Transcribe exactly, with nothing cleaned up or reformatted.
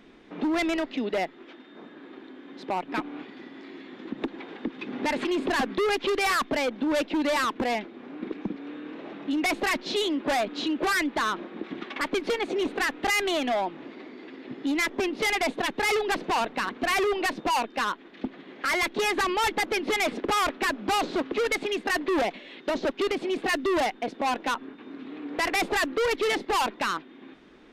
due meno chiude, sporca, per sinistra due chiude apre, due chiude apre, in destra cinque, cinquanta, attenzione sinistra tre meno, in attenzione destra tre lunga sporca, tre lunga sporca, alla chiesa molta attenzione, sporca, dosso chiude sinistra due, dosso chiude sinistra due e sporca, per destra due chiude sporca,